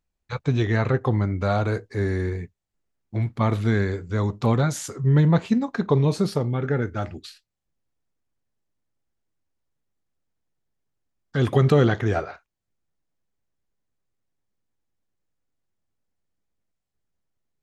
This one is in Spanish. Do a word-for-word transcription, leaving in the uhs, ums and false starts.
Ya te llegué a recomendar eh, un par de, de autoras. Me imagino que conoces a Margaret Atwood, El cuento de la criada.